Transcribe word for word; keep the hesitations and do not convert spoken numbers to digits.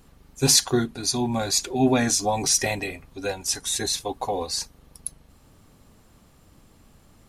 This group is almost always long-standing within successful cores.